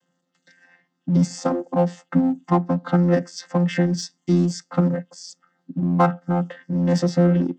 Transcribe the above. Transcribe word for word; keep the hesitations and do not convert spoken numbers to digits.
The sum of two proper convex functions is convex, but not necessarily